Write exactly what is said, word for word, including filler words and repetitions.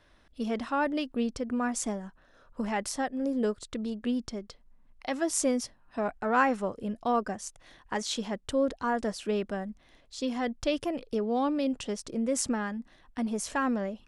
He had hardly greeted Marcella, who had certainly looked to be greeted. Ever since her arrival in August, as she had told Aldous Raeburn, she had taken a warm interest in this man and his family.